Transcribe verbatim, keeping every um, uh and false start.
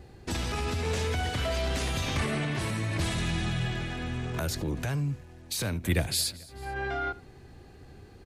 Escoltant, sentiràs.